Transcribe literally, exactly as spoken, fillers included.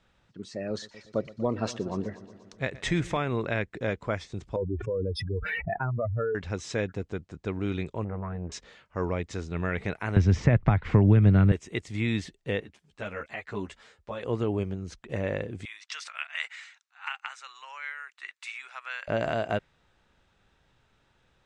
themselves, but one has to wonder. Uh, two final uh, uh, questions, Paul, before I let you go. Uh, Amber Heard has said that the, that the ruling undermines her rights as an American and is a setback for women, and its its views uh, that are echoed by other women's uh, views. Just uh, as a lawyer, do you have a... a, a